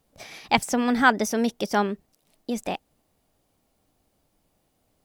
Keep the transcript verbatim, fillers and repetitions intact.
Eftersom hon hade så mycket som, just det,